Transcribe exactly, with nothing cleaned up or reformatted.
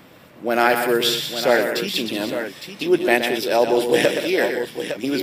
when I first started teaching him, he would bench with his elbows way up here. He was